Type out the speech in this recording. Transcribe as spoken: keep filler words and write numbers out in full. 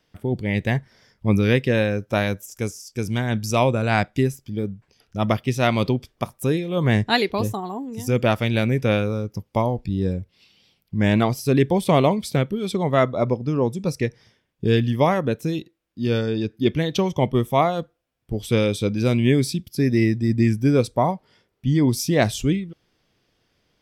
Fois au printemps, on dirait que c'est quasiment bizarre d'aller à la piste puis là, d'embarquer sur la moto puis de partir. Là, mais, ah, les pauses sont longues. C'est hein? ça, puis à la fin de l'année, tu repars. Puis, euh... Mais non, c'est ça, les pauses sont longues, puis c'est un peu ça qu'on va aborder aujourd'hui parce que euh, l'hiver, ben, tu sais, il y a, y, a, y a plein de choses qu'on peut faire pour se, se désennuyer aussi, puis tu sais, des, des, des idées de sport, puis aussi à suivre.